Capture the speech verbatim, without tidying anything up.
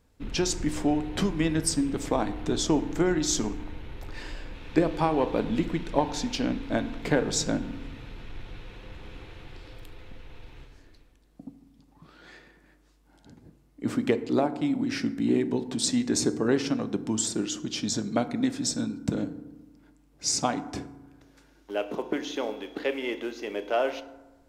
Just before two minutes in the flight, so very soon. They are powered by liquid oxygen and kerosene. If we get lucky, we should be able to see the separation of the boosters, which is a magnificent uh, sight. La propulsion du premier et deuxième étage